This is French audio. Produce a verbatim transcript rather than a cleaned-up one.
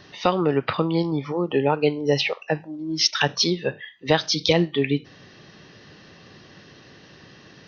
forme le premier niveau de l'organisation administrative verticale de l'État.